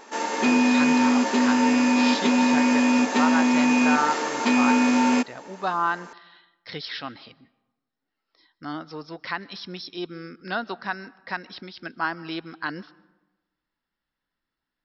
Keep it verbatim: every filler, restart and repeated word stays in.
handhaben kann. Schieb ich halt jetzt zum Fahrradhändler und fahre mit der U-Bahn, kriege ich schon hin. Ne, so, so kann ich mich eben, ne, so kann, kann ich mich mit meinem Leben anfangen.